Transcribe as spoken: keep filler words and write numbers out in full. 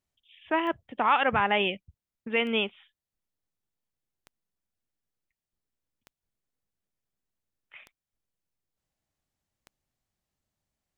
فبتتعقرب عليا زي الناس.